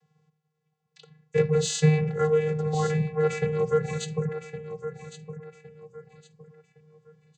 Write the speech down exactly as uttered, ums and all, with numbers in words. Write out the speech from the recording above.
It was seen early in the morning rushing over eastward, rushing over eastward, rushing over eastward, rushing over eastward.